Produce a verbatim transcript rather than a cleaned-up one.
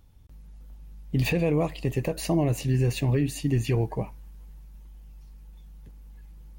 Il fait valoir qu'il était absent dans la civilisation réussie des Iroquois.